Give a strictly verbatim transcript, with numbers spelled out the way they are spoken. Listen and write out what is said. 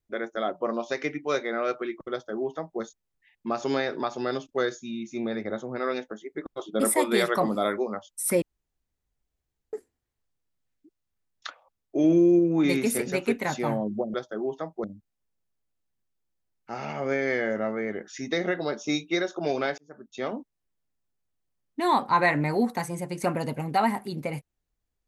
Interestelar, pero no sé qué tipo de género de películas te gustan, pues más o, me, más o menos, pues si, si me dijeras un género en específico, si te Esa podría que es como, recomendar algunas. sí, ¿de Uy, qué, se- ciencia de qué trata? ficción, bueno, las te gustan, pues a ver, a ver, si te recomiendo, si quieres como una de ciencia ficción, No, a ver, me gusta ciencia ficción, pero te preguntaba Interestelar.